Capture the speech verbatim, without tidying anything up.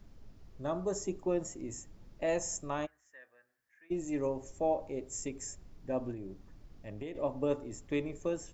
Number sequence is S nine seven three zero four eight six W and date of birth is twenty-first